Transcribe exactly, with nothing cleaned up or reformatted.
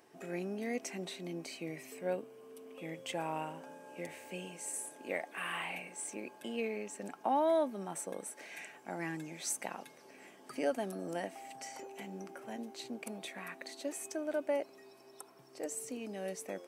bring your attention into your throat, your jaw, your face, your eyes, your ears, and all the muscles around your scalp. Feel them lift and clench and contract just a little bit, just so you notice their